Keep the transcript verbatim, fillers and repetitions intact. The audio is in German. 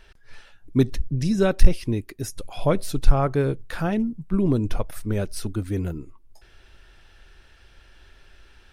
Mit dieser Technik ist heutzutage kein Blumentopf mehr zu gewinnen.